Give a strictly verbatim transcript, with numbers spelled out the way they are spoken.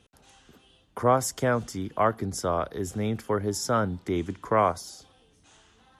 Cross County, Arkansas is named for his son, David Cross.